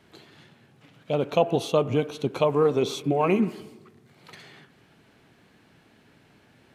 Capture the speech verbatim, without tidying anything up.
Got a couple subjects to cover this morning.